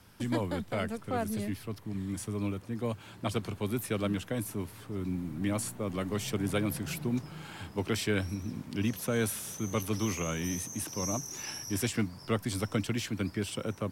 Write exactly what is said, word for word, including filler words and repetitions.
Zimowy, tak, teraz jesteśmy w środku sezonu letniego. Nasza propozycja dla mieszkańców miasta, dla gości odwiedzających Sztum w okresie lipca jest bardzo duża i, i spora. Jesteśmy, praktycznie zakończyliśmy ten pierwszy etap